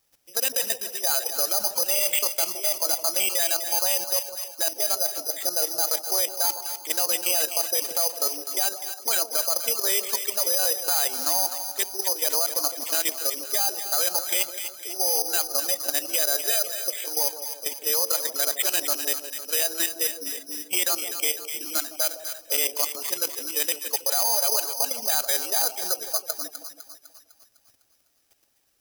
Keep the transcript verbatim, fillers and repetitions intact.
Diferentes necesidades, lo hablamos con ellos también, con la familia en algún momento, plantearon la situación de alguna respuesta que no venía de parte del Estado provincial. Bueno, pero a partir de eso, ¿qué novedades hay, no? ¿Qué pudo dialogar con los funcionarios provinciales? Sabemos que hubo una promesa en el día de ayer, hubo este, otras declaraciones donde realmente dijeron que iban a estar eh, construyendo el tendido eléctrico por ahora. Bueno, ¿cuál es la realidad? ¿Qué es lo que pasa con esto?